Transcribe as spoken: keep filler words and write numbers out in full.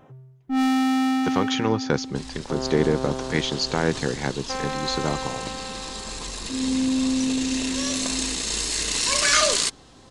The functional assessment includes data about the patient's dietary habits and use of alcohol.